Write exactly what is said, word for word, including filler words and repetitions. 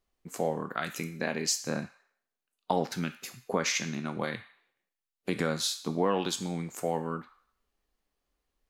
forward. I think that is the ultimate question in a way, because the world is moving forward.